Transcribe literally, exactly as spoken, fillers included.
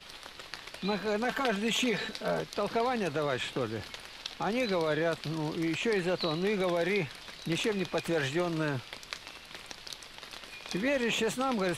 На, на каждый чих э, толкование давать, что ли? Они говорят, ну, еще из этого, ну и говори, ничем не подтвержденное. Верующие с нам, говорит,